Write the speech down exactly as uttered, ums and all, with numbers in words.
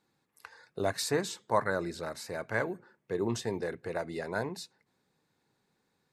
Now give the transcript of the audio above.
L'accés pot realitzar-se a peu per un sender per a vianants.